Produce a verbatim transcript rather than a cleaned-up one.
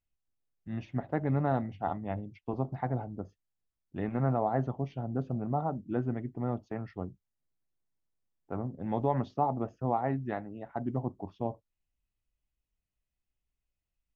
مش محتاج ان انا مش عم يعني مش توظفني حاجه الهندسه، لان انا لو عايز اخش هندسه من المعهد لازم اجيب ثمانية وتسعين وشويه. تمام، الموضوع مش صعب، بس هو عايز يعني ايه حد بياخد كورسات.